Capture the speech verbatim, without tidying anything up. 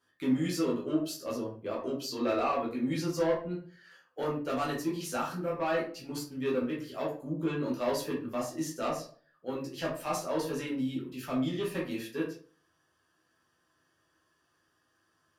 Gemüse und Obst, also ja, Obst so lala, aber Gemüsesorten. Und da waren jetzt wirklich Sachen dabei, die mussten wir dann wirklich auch googeln und rausfinden, was ist das? Und ich habe fast aus Versehen die, die Familie vergiftet.